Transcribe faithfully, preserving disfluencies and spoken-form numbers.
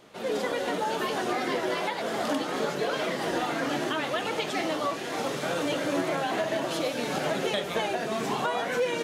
All right, one more picture and then we'll make room for a shake.